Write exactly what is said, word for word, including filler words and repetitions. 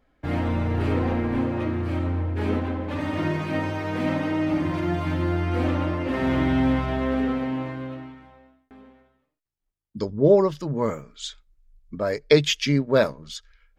The War of the Worlds by H G Wells,